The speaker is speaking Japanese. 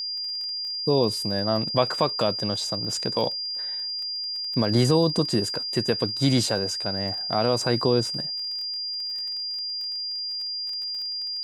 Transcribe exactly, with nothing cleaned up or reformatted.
そうですね。なん、バックパッカーっていうのをしてたんですけど、まあリゾート地ですかって言うとやっぱギリシャですかね。あれは最高ですね。